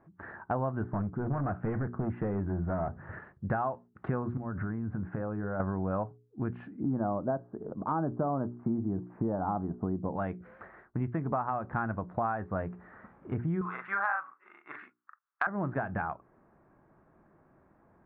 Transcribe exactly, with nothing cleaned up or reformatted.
I love this one because one of my favorite cliches is uh, doubt kills more dreams than failure ever will. Which, you know, that's on its own, it's cheesy as shit, obviously. But like, when you think about how it kind of applies, like, if you if you have if everyone's got doubt.